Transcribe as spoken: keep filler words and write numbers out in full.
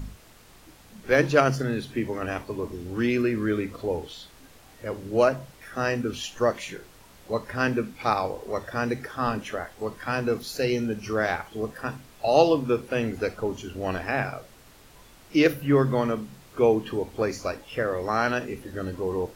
Ben Johnson and his people are going to have to look really, really close at what kind of structure, what kind of power, what kind of contract, what kind of say in the draft, what kind, all of the things that coaches want to have. If you're going to go to a place like Carolina, if you're going to go to a